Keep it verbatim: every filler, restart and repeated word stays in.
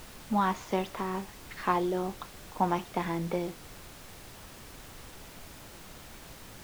مؤثرتر، خلاق، کمک دهنده